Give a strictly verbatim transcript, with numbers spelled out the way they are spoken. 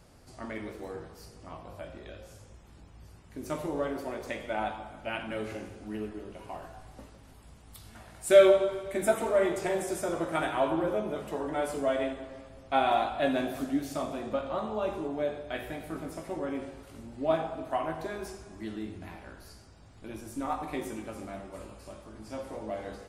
are made with words, not with ideas. Conceptual writers want to take that, that notion really, really to heart. So conceptual writing tends to set up a kind of algorithm that, to organize the writing uh, and then produce something. But unlike LeWitt, I think for conceptual writing, what the product is really matters. That is, it's not the case that it doesn't matter what it looks like. For conceptual writers,